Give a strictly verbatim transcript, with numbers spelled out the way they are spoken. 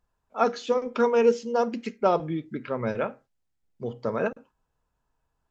Aksiyon kamerasından bir tık daha büyük bir kamera muhtemelen.